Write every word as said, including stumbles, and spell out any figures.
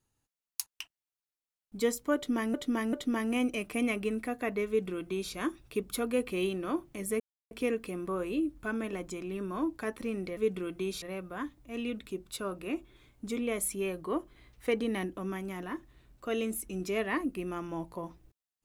Josport mang'eny e Kenya gin kaka David Rudisha, Kipchoge Keino, Ezekiel Kemboi, Pamela Jelimo, Catherine David Rudisha Reba, Eliud Kipchoge, Julius Yego, Ferdinand Omanyala, Collins Injera gi mamoko.